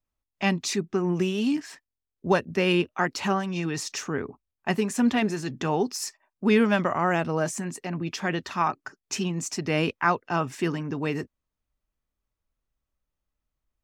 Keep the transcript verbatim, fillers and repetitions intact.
and to believe what they are telling you is true. I think sometimes as adults, we remember our adolescence and we try to talk teens today out of feeling the way that